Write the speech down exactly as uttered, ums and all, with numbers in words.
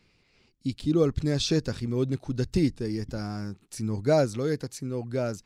היא כאילו על פני השטח, היא מאוד נקודתית, יהיה את הצינור גז, לא יהיה את הצינור גז,